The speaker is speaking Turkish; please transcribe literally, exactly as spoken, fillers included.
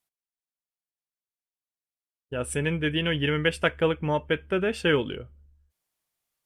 Ya senin dediğin o yirmi beş dakikalık muhabbette de şey oluyor.